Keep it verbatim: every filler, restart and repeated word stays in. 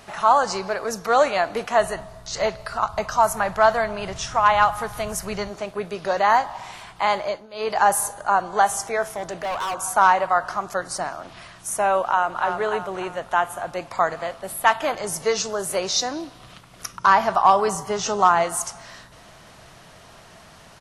psychology, but it was brilliant because it, it, it caused my brother and me to try out for things we didn't think we'd be good at. And it made us um, less fearful to go outside of our comfort zone. So um, I really believe that that's a big part of it. The second is visualization. I have always visualized